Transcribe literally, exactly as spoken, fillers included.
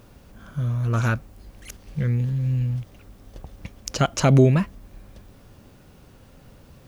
อ๋อเหรอครับอืมชาชาบูไหม